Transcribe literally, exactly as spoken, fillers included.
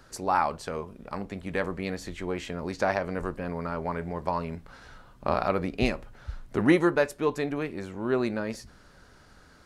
It's loud, so I don't think you'd ever be in a situation, at least I haven't ever been, when I wanted more volume uh, out of the amp. The reverb that's built into it is really nice.